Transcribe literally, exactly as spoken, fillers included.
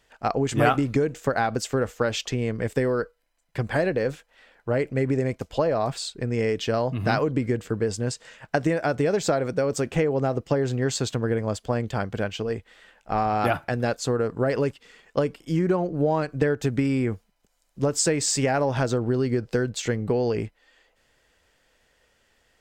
uh, which yeah. might be good for Abbotsford, a fresh team. If they were competitive, right? Maybe they make the playoffs in the A H L. Mm-hmm. That would be good for business. At the at the other side of it, though, it's like, hey, well, now the players in your system are getting less playing time potentially. Uh, yeah. And that sort of, right? Like, like you don't want there to be, let's say Seattle has a really good third string goalie.